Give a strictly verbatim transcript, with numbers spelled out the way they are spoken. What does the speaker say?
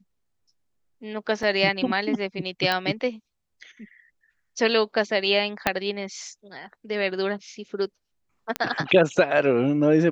No cazaría animales, definitivamente. Solo cazaría en jardines ah, de verduras y frutas. Cazar, ¿no? Dice